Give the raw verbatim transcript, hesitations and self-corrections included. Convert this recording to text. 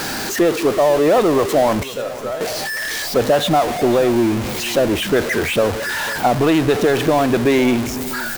fits with all the other Reformed stuff, right? But that's not the way we study Scripture. So I believe that there's going to be